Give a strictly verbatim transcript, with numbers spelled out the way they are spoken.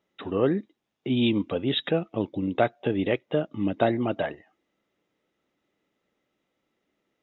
soroll i impedisca el contacte directe metall-metall.